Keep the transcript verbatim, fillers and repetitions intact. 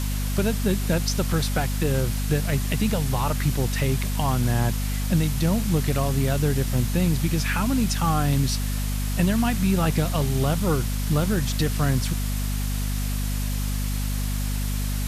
But that, that, that's the perspective that I, I think a lot of people take on that, and they don't look at all the other different things, because how many times, and there might be like a, a lever leverage difference